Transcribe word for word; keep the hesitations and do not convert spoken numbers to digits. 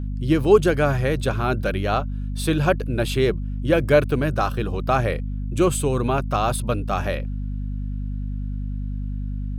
ये वो जगह है जहाँ दरिया सिलहट नशेब या गर्त में दाखिल होता है जो सोरमा तास बनता है।